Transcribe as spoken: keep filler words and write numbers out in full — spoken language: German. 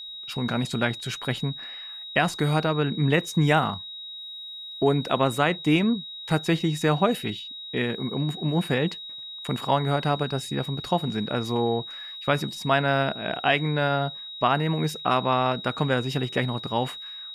schon gar nicht so leicht zu sprechen, erst gehört habe im letzten Jahr. Und aber seitdem tatsächlich sehr häufig äh, im, im Umfeld von Frauen gehört habe, dass sie davon betroffen sind. Also ich weiß nicht, ob das meine äh, eigene Wahrnehmung ist, aber da kommen wir sicherlich gleich noch drauf.